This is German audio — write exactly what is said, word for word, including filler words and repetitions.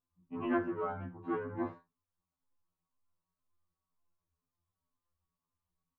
Die negative eine gute Luft.